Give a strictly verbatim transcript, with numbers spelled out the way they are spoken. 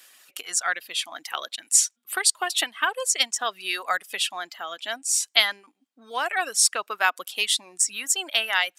is artificial intelligence. First question, how does Intel view artificial intelligence, and what are the scope of applications using A I